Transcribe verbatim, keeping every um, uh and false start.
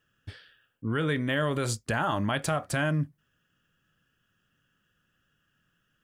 really narrow this down. My top ten